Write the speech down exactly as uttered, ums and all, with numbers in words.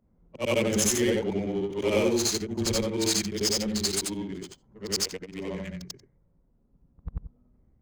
La maestría como doctorado se cursan dos y tres años de estudios, respectivamente.